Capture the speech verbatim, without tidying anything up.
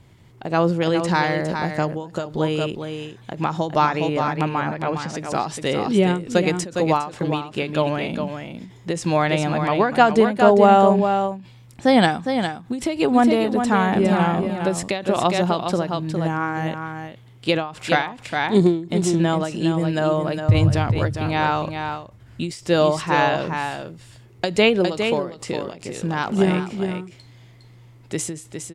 Like, I was really, like, I was tired. really tired. Like, I woke, like, up, I woke late. up late. Like, my whole body, like, my, whole body like, my mind, like, I was just exhausted. exhausted. Yeah. It's like, yeah. it took like a while took for me to get going, going this morning. This and, like, my workout, like, my workout didn't, go, didn't well. go well. So, you know, so, you know, we take it we one take day it at a time. Yeah. You know? Yeah. The schedule the also helped to, like, help to, like, not get off track. track mm-hmm. And to know, like, even though, like, things aren't working out, you still have a day to look forward to. Like, it's not like, like, this is, this is.